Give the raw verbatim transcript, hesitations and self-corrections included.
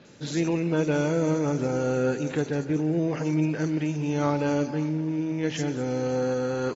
ينزل الملائكة بالروح من أمره على من يشاء